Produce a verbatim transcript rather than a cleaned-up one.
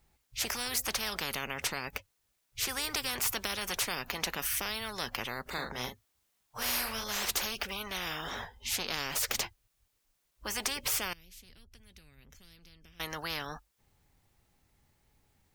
She closed the tailgate on her truck. She leaned against the bed of the truck and took a final look at her apartment. "Where will life take me now?" she asked. With a deep sigh, she opened the door and climbed in behind the wheel.